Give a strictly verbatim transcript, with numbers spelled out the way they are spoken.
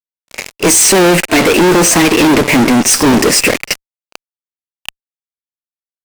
is served by the Ingleside Independent School District.